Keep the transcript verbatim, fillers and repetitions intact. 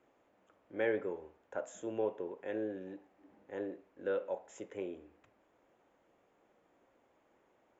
Marigold, Tatsumoto and and L'Occitane